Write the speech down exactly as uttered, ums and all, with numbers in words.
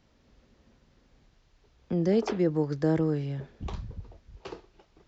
дай тебе бог здоровья